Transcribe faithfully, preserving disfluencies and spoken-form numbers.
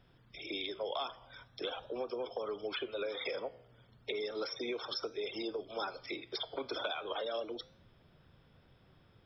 oo ah umada marka hore motion laga keeno ee la siiyo fursad ay iyadu maartay isku difaacdo waxyaabo lagu